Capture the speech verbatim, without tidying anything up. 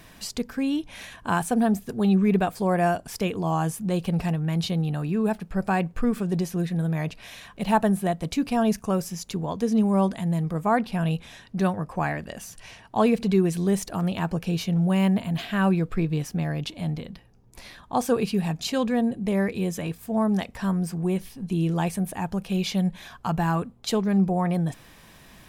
decree. Uh, sometimes when you read about Florida state laws, they can kind of mention, you know, you have to provide proof of the dissolution of the marriage. It happens that the two counties closest to Walt Disney World and then Brevard County don't require this. All you have to do is list on the application when and how your previous marriage ended. Also, if you have children, there is a form that comes with the license application about children born in the